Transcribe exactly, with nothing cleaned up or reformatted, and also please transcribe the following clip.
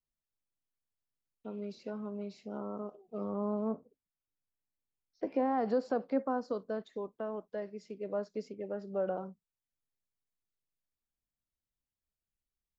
हमेशा हमेशा अ, ऐसा क्या है जो सबके पास होता है, छोटा होता है किसी के पास, किसी के पास बड़ा।